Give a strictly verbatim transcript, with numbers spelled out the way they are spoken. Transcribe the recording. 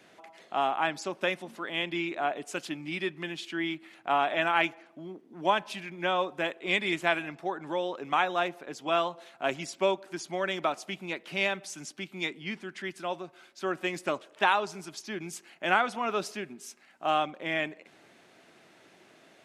Uh, I'm so thankful for Andy. Uh, it's such a needed ministry. Uh, and I w- want you to know that Andy has had an important role in my life as well. Uh, he spoke this morning about speaking at camps and speaking at youth retreats and all the sort of things to thousands of students. And I was one of those students. Um, and